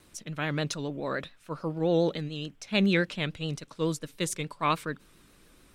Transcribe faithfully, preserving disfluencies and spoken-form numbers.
Environmental Award for her role in the ten-year campaign to close the Fisk and Crawford